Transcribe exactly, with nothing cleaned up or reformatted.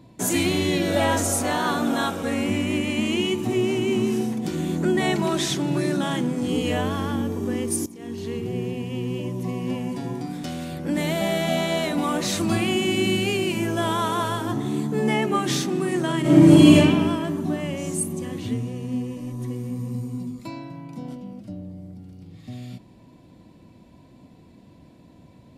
Зілляся напити, не мож мила ніяк без тя жити, не мож мила, не мож мила ніяк без тя жити.